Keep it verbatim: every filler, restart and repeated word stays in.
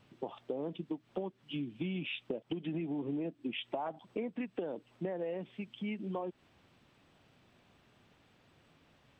importante do ponto de vista do desenvolvimento do Estado. Entretanto, merece que nós